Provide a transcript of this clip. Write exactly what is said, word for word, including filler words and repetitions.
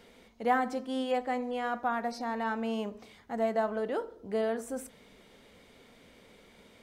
രാജകീയ കന്യാ പാഠശാല മേ, അതായത് അവളൊരു ഗേൾസ്